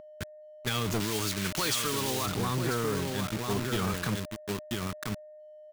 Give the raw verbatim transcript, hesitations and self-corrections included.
now the rule has been in place for a little while longer, and people, you know, have come to